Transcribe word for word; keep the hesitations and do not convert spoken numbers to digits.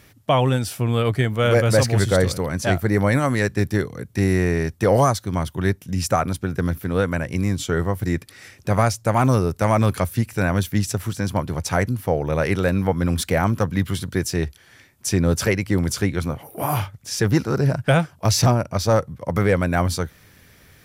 baglæns fundet ud af, okay, hvad, hvad, hvad, hvad skal vi gøre i historien til? Ja. Fordi jeg må indrømme, at det, det, det, det overraskede mig sgu lidt lige i starten af spillet, da man finder ud af, at man er inde i en server, fordi der var, der var, noget, der var noget grafik, der nærmest viste sig fuldstændig som om det var Titanfall, eller et eller andet, hvor med nogle skærme, der lige pludselig blev til, til noget tre D-geometri, og sådan noget. Wow, det ser vildt ud, det her. Ja. Og, så, og så og bevæger man nærmest så